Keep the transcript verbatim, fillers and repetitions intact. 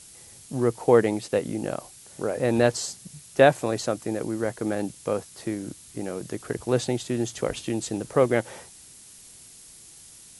recordings that you know. Right. And that's definitely something that we recommend both to, you know, the critical listening students, to our students in the program.